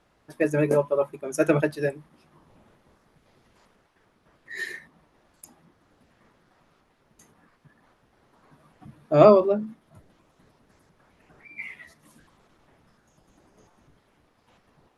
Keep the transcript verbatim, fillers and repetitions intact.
فيها الزمالك دوري ابطال افريقيا، من ساعتها ما خدش تاني. اه والله.